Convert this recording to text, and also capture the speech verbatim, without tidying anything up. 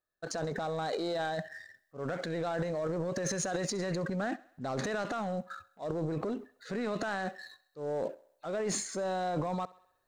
बच्चा निकालना, ए आई, product regarding, और भी बहुत ऐसे सारे चीज है जो कि मैं डालते रहता हूं और वो बिल्कुल फ्री होता है। तो अगर इस गौ माता